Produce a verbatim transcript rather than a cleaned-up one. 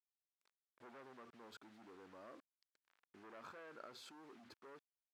Regardons maintenant ce que dit le Réma. Velachen asur itpos